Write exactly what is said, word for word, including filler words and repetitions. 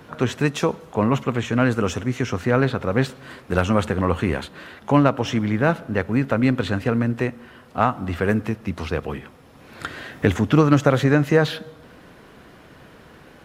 contacto estrecho con los profesionales de los servicios sociales a través de las nuevas tecnologías, con la posibilidad de acudir también presencialmente a diferentes tipos de apoyo. El futuro de nuestras residencias